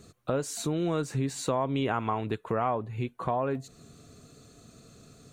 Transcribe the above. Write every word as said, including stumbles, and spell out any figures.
As soon as he saw me among the crowd, he called